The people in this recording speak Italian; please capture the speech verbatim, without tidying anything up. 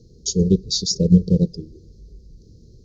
soliti sistemi operativi.